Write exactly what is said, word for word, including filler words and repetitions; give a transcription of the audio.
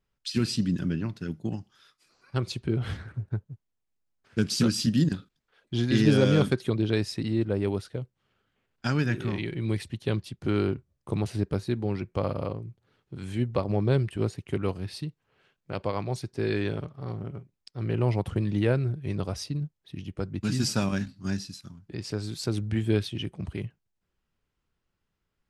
Psilocybine, ah bah dis, t'es au courant. Un petit peu. La psilocybine. J'ai des, des amis euh... en fait qui ont déjà essayé l'ayahuasca. Ah ouais, d'accord. Et ils m'ont expliqué un petit peu comment ça s'est passé. Bon, j'ai pas vu par moi-même, tu vois, c'est que leur récit. Mais apparemment, c'était un, un mélange entre une liane et une racine, si je dis pas de bêtises. Ouais, c'est ça, ouais. Ouais, c'est ça. Ouais. Et ça, ça se buvait, si j'ai compris.